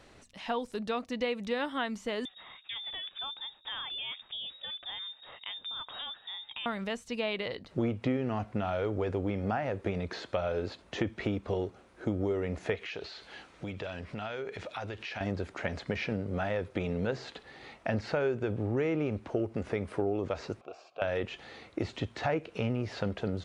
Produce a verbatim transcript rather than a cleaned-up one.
Health Doctor David Durheim says are investigated. We do not know whether we may have been exposed to people who were infectious. We don't know if other chains of transmission may have been missed. And so the really important thing for all of us at this stage is to take any symptoms